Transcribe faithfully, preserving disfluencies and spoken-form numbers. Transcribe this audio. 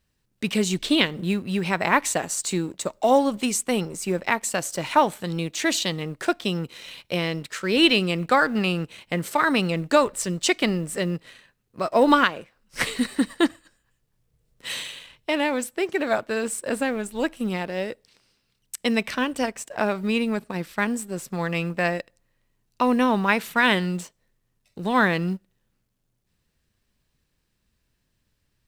because you can. You you have access to to all of these things. You have access to health and nutrition and cooking and creating and gardening and farming and goats and chickens and oh my. And I was thinking about this as I was looking at it in the context of meeting with my friends this morning that, oh no, my friend Lauren